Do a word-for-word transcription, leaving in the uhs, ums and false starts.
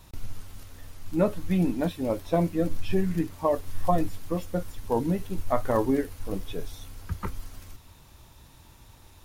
Not being national champion seriously hurt Fine's prospects for making a career from chess.